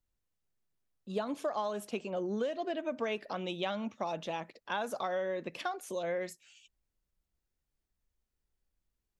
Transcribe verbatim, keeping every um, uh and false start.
Young for All is taking a little bit of a break on the Young Project, as are the counselors.